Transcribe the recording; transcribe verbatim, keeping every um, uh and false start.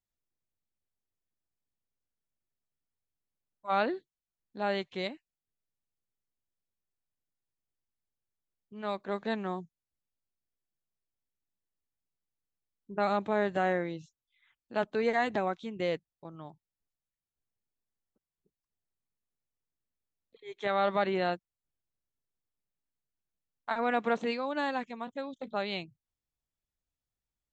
¿Cuál? ¿La de qué? No, creo que no. The Vampire Diaries. La tuya es The Walking Dead, ¿o no? Y qué barbaridad. Ah, bueno, pero si digo una de las que más te gusta, está bien.